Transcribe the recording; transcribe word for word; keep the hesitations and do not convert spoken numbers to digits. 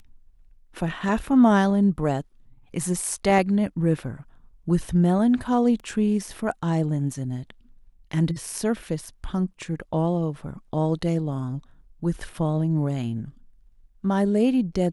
For half a mile in breadth is a stagnant river with melancholy trees for islands in it, and a surface punctured all over all day long with falling rain. My Lady Dead